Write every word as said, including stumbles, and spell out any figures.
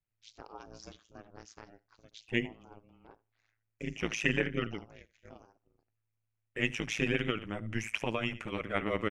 İşte o zırhları vesaire, kılıçları, En, onlar bunlar. en çok şeyleri gördüm. Yapıyorlar. En çok şeyleri gördüm. Yani büst falan yapıyorlar galiba.